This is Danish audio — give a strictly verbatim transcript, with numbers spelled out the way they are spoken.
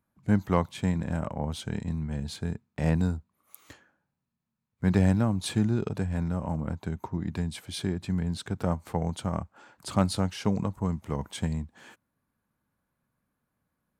Men blockchain er også en masse andet. Men det handler om tillid, og det handler om at uh, kunne identificere de mennesker, der foretager transaktioner på en blockchain.